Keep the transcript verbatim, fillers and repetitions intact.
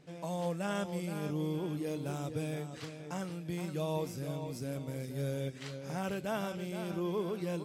عالمی روی لب انبیا زمزمه هر دمی روی